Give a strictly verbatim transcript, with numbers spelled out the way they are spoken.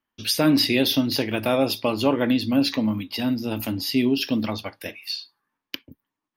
substàncies són secretades pels organismes com a mitjans defensius contra els bacteris.